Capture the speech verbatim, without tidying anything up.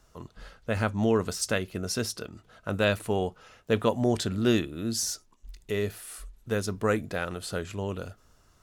they have more of a stake in the system, and therefore they've got more to lose if there's a breakdown of social order.